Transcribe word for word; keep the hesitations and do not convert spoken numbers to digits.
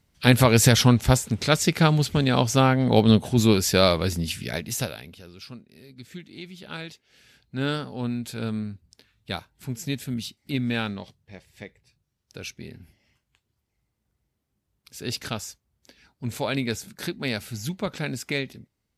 Einfach ist ja schon fast ein Klassiker, muss man ja auch sagen. Robinson Crusoe ist ja, weiß ich nicht, wie alt ist das eigentlich? Also schon äh, gefühlt ewig alt. Ne? Und ähm, ja, funktioniert für mich immer noch perfekt, das Spiel. Ist echt krass. Und vor allen Dingen, das kriegt man ja für super kleines Geld